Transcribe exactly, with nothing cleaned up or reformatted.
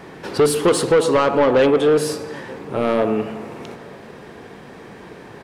So this supports a lot more languages. Um,